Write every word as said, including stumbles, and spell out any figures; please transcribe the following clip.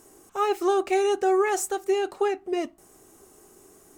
I've located the rest of the equipment.